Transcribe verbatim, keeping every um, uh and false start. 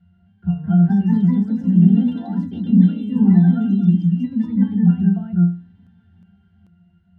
Colorado State Store.